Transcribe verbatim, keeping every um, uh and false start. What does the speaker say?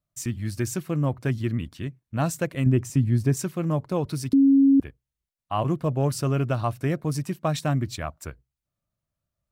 yüzde sıfır nokta yirmi iki, Nasdaq endeksi yüzde sıfır nokta otuz iki. Avrupa borsaları da haftaya pozitif başlangıç yaptı.